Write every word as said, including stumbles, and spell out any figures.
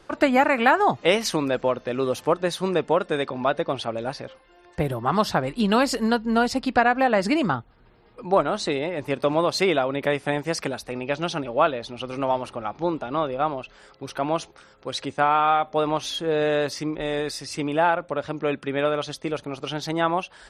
deporte ya arreglado. Es un deporte, Ludosport es un deporte de combate con sable láser. Pero vamos a ver, ¿y no es, no, no es equiparable a la esgrima? Bueno, sí, en cierto modo sí. La única diferencia es que las técnicas no son iguales. Nosotros no vamos con la punta, ¿no? Digamos, buscamos, pues quizá podemos eh, sim, eh, similar, por ejemplo, el primero de los estilos que nosotros enseñamos